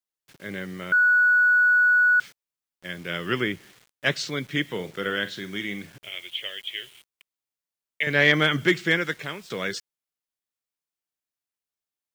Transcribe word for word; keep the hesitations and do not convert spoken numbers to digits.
and I'm uh, and uh, really excellent people that are actually leading uh, the charge here. And I am I'm a big fan of the council. I